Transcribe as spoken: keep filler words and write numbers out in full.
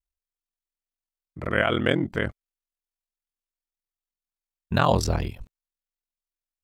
Realmente. Naozaj.